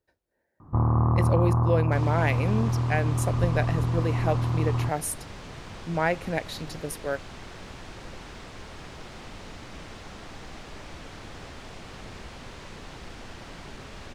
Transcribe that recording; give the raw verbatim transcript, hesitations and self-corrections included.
is always blowing my mind, and something that has really helped me to trust my connection to this work.